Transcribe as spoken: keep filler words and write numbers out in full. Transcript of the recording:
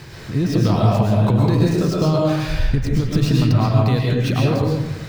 ist oder auf einem Kunde ist, dass da jetzt plötzlich jemand haben, der durchaus